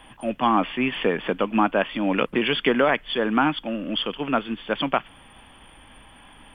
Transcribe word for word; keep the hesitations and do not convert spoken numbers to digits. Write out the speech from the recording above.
compenser c- cette augmentation-là. C'est juste que là, actuellement, ce qu'on, on se retrouve dans une situation particulière